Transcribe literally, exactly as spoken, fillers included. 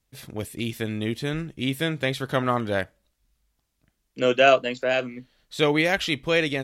with Ethan Newton. Ethan, thanks for coming on today. No doubt. Thanks for having me. So we actually played against